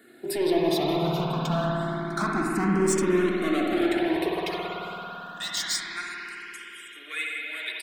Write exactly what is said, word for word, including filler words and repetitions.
Teams almost all the kick return. A couple fumbles tonight on a punt return on the kick return. It's just not the way he wanted